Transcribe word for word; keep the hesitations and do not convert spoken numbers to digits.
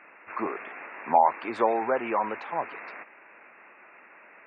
Good. Mark is already on the target.